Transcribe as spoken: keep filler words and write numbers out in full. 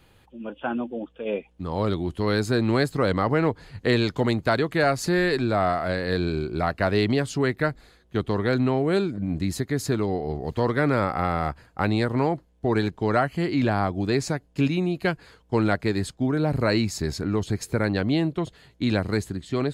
conversando con ustedes. No, el gusto es nuestro. Además, bueno, el comentario que hace la, el, la Academia Sueca que otorga el Nobel dice que se lo otorgan a, a, a Nierno por el coraje y la agudeza clínica con la que descubre las raíces, los extrañamientos y las restricciones